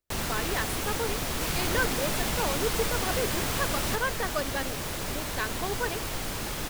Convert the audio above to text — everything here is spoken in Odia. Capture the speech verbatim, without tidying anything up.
ବାଡ଼ି ଆସିବା ପରେ ଟେଲର ମୋ ସହିତ ଅନୁଚିତ ଭାବେ ମିଥ୍ୟା କଥାବାର୍ତ୍ତା କରିବାରୁ ମୁଁ ତାଙ୍କ ଉପରେ